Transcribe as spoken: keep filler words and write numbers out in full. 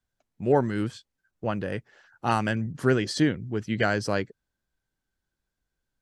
more moves one day, um, and really soon with you guys like